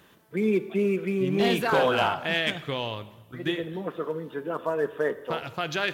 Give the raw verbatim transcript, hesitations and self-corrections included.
Vitivinicolo. Esatto. Ecco. De... il mostro comincia già a fare effetto. Fa, fa già